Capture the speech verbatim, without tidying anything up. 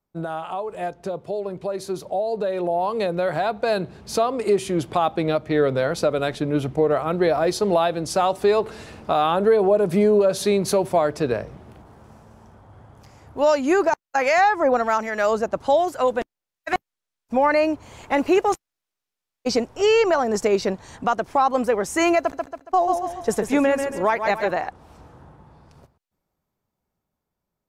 Uh, out at uh, polling places all day long, and there have been some issues popping up here and there. seven Action News reporter Andrea Isom live in Southfield. Uh, Andrea, what have you uh, seen so far today? Well, you guys, like everyone around here knows, that the polls opened this morning, and people emailing the station about the problems they were seeing at the, the, the polls just a few minutes right after that.